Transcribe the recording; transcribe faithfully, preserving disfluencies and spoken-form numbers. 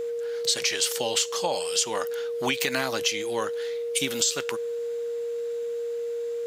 such as false cause or weak analogy or even slippery.